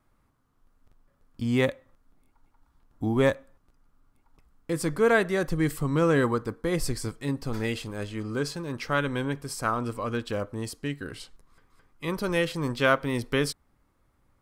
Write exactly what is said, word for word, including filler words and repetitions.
ie, ue. It's a good idea to be familiar with the basics of intonation as you listen and try to mimic the sounds of other Japanese speakers. Intonation in Japanese basically